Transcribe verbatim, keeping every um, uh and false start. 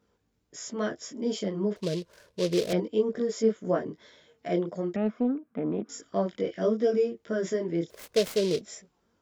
Smart Nation movement will be an inclusive one, encompassing the needs of the elderly, persons with special needs.